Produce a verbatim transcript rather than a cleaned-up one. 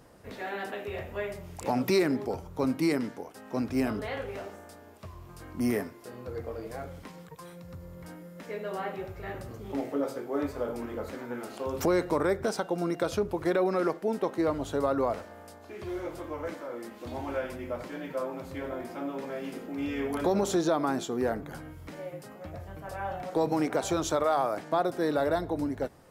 Llegar a la práctica después. Con tiempo, con tiempo, con tiempo. Con nervios. Bien. Teniendo que coordinar. Siendo varios, claro. ¿Cómo fue la secuencia, la comunicación entre nosotros? ¿Fue correcta esa comunicación? Porque era uno de los puntos que íbamos a evaluar. Sí, yo creo que fue correcta. Tomamos las indicaciones y cada uno se iba analizando una, una ida y vuelta. ¿Cómo se llama eso, Bianca? Eh, comunicación cerrada. Comunicación cerrada. Es parte de la gran comunicación.